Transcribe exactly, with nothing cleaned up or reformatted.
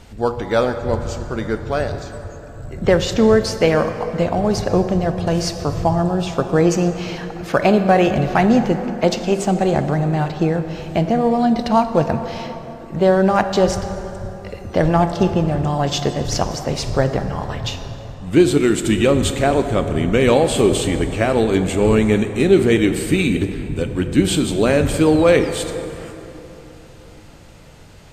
work together and come up with some pretty good plans. They're stewards. They are. They always open their place for farmers, for grazing, for anybody. And if I need to educate somebody, I bring them out here, and they're willing to talk with them. They're not just. They're not keeping their knowledge to themselves. They spread their knowledge. Visitors to Young's Cattle Company may also see the cattle enjoying an innovative feed that reduces landfill waste.